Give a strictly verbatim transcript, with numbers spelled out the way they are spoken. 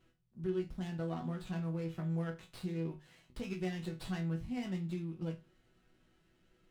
really planned a lot more time away from work to take advantage of time with him and do like